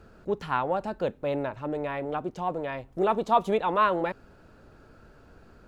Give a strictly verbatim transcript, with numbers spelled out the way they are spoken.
กูถามว่าถ้าเกิดเป็นอ่ะทำยังไงมึงรับผิดชอบยังไงมึงรับผิดชอบชีวิตอาม่ามึงไหม